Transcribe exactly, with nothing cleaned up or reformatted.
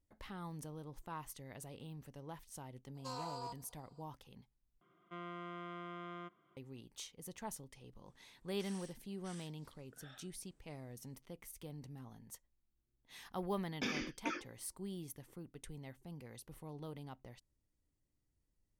pounds a little faster as I aim for the left side of the main road and start walking. I reach is a trestle table, laden with a few remaining crates of juicy pears and thick-skinned melons. A woman and her protector squeeze the fruit between their fingers before loading up their...